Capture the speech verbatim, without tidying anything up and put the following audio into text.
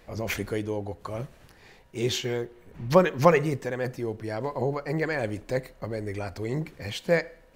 az afrikai dolgokkal. És van, van egy étterem Etiópiában, ahova engem elvittek a vendéglátóink este,